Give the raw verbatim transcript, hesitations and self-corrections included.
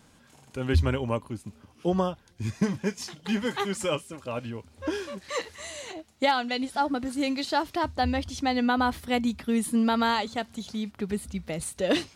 Dann will ich meine Oma grüßen. Oma, liebe Grüße aus dem Radio. Ja, und wenn ich es auch mal bis hierhin geschafft habe, dann möchte ich meine Mama Freddy grüßen. Mama, ich hab dich lieb, du bist die Beste.